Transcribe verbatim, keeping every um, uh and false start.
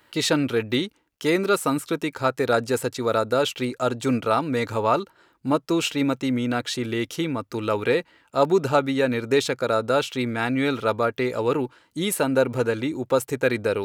ಕಿಶನ್ ರೆಡ್ಡಿ, ಕೇಂದ್ರ ಸಂಸ್ಕೃತಿ ಖಾತೆ ರಾಜ್ಯ ಸಚಿವರಾದ ಶ್ರೀ ಅರ್ಜುನ್ ರಾಮ್ ಮೇಘವಾಲ್ ಮತ್ತು ಶ್ರೀಮತಿ ಮೀನಾಕ್ಷಿ ಲೇಖಿ ಮತ್ತು ಲೌವ್ರೆ, ಅಬುಧಾಬಿಯ ನಿರ್ದೇಶಕರಾದ ಶ್ರೀ ಮ್ಯಾನ್ಯುಯಲ್ ರಬಾಟೆ ಅವರು ಈ ಸಂದರ್ಭದಲ್ಲಿ ಉಪಸ್ಥಿತರಿದ್ದರು.